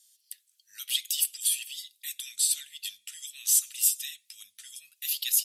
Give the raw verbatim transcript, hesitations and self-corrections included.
L'objectif poursuivi est donc celui d'une plus grande simplicité pour une plus grande efficacité.